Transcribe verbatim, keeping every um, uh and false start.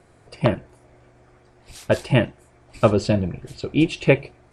tenth, a tenth of a centimeter. So each tick